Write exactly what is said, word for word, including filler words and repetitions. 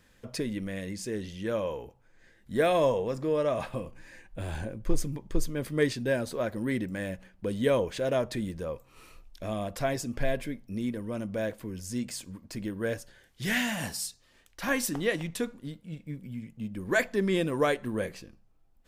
To you, man. He says, yo, yo, what's going on? Uh, put some put some information down so I can read it, man. But yo, shout out to you though. Uh, Tyson Patrick need a running back for Zeke to get rest. Yes, Tyson. Yeah, you took you you you, you directed me in the right direction.